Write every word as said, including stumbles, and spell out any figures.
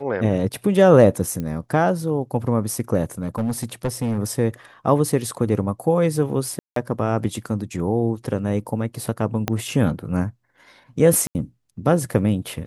Não lembro. É, tipo um dialeto, assim, né? O caso, compra uma bicicleta, né? Como se, tipo assim, você, ao você escolher uma coisa, você vai acabar abdicando de outra, né? E como é que isso acaba angustiando, né? E assim, basicamente,